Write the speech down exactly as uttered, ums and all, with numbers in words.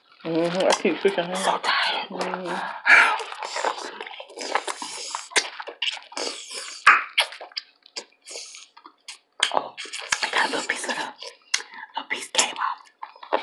Mm-hmm. I keep switching hands. So tired. Mm-hmm. Oh, I got a little piece of the, a piece came off.